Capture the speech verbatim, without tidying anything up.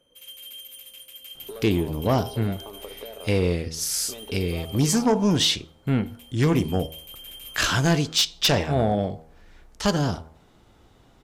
っていうのは、うんえーえー、水の分子よりもかなりちっちゃい穴、うん、ただ